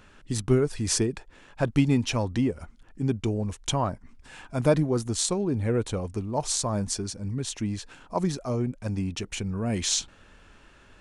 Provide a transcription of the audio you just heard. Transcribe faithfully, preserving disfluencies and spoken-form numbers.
His birth, he said, had been in Chaldea, in the dawn of time, and that he was the sole inheritor of the lost sciences and mysteries of his own and the Egyptian race.